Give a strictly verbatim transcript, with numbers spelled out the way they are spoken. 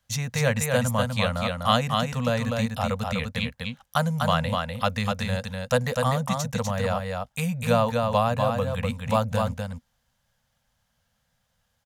വിജയത്തെ അടിസ്ഥാനമാക്കിയാണ് ആയിരത്തി തൊള്ളായിരത്തി അറുപത്തിയെട്ടിൽ അനന്ത് മാനെ അദ്ദേഹത്തിന് തന്റെ ആദ്യ ചിത്രമായ ഏക് ഗാവ് ബാരാ ബങ്കടി വാഗ്ദാനം